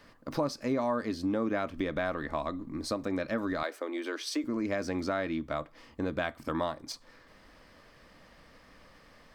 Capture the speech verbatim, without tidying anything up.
Plus, A R is no doubt to be a battery hog, something that every iPhone user secretly has anxiety about in the back of their minds.